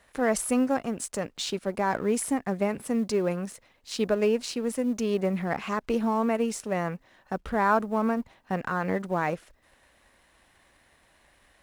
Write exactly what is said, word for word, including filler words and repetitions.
For a single instant she forgot recent events and doings. She believed she was indeed in her happy home at East Lynne, a proud woman, an honored wife.